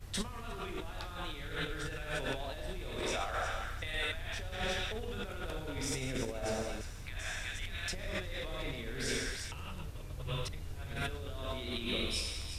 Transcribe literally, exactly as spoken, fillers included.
Tomorrow night we'll be live on the air for Thursday Night Football, as we always are. And a matchup a little bit better than what we've seen in the last month. Tampa Bay Buccaneers taking on the Philadelphia Eagles.